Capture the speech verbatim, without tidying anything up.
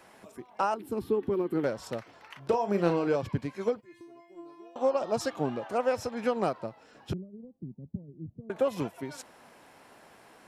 alza sopra la traversa, dominano gli ospiti che colpiscono con la, la seconda traversa di giornata. Sulla ribattuta poi il solito Zuffi